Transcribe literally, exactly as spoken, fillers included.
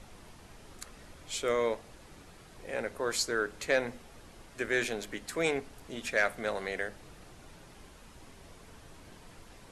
So, and of course there are ten divisions between each half millimeter.